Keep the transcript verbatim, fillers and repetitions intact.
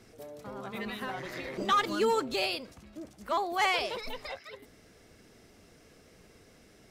Uh, what do you mean not again? Not you again! Go away!